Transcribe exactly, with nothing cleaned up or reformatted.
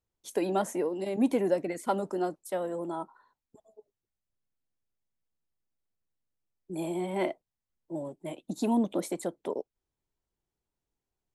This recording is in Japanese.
人いますよね。見てるだけで寒くなっちゃうような。ねえ。もうね、生き物としてちょっと